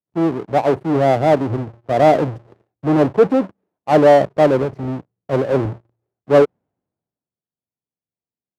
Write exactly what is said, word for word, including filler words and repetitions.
ضعوا فيها هذه الفرائد من الكتب على طلبة العلم.